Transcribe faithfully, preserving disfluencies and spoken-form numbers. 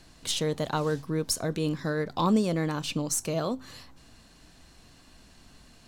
sure that our groups are being heard on the international scale.